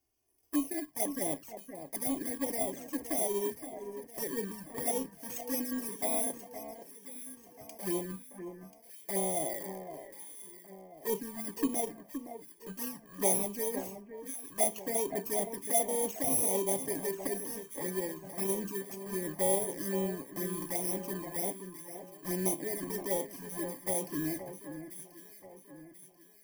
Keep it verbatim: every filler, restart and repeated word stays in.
I bet. I don't know what else to tell you. It was late for skinning his hair. Um, uh, if you want to make dangerous, that's great, but you have to try to say that's what the subject of your hands, your bed, and, and the hands and the back, and that really was it, taking it.